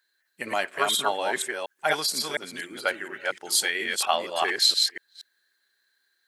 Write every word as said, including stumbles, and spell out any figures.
In my personal life, I listen to the news. I hear what people say, politics.